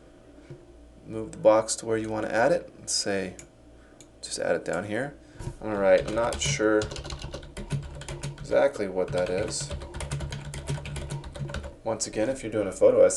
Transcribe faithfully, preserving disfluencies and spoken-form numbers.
move the box to where you want to add it. Let's say, just add it down here. Alright, I'm not sure exactly what that is. Once again, if you're doing a photo essay,